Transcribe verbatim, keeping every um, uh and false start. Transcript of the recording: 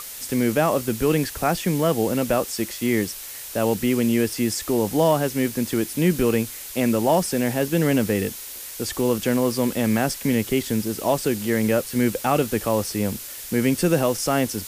is to move out of the building's classroom level in about six years. That will be when U S C's School of Law has moved into its new building and the Law Center has been renovated. The School of Journalism and Mass Communications is also gearing up to move out of the Coliseum, moving to the Health Sciences